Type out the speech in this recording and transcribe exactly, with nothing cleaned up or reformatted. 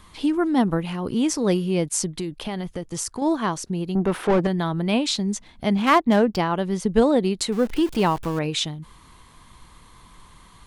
He remembered how easily he had subdued Kenneth at the schoolhouse meeting before the nominations and had no doubt of his ability to repeat the operation.